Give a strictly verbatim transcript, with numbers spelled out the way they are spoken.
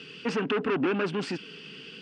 apresentou problemas no sistema.